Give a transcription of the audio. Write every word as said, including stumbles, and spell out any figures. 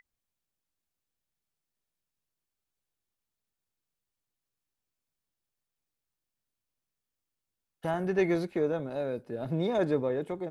Kendi de gözüküyor değil mi? Evet ya. Niye acaba ya? Çok